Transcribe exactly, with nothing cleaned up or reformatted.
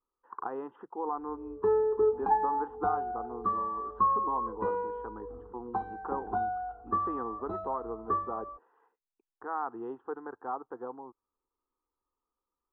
Aí a gente ficou lá no, dentro da universidade, lá no, no esqueci o nome agora, como chama isso, tipo um, um cão, um, enfim, os dormitórios da universidade. Cara, e aí a gente foi no mercado, pegamos